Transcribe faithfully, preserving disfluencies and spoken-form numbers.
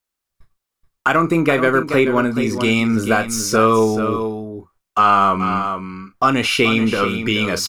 I don't think I've don't ever think played I've one ever of these games, games that's so um, um unashamed, unashamed of being a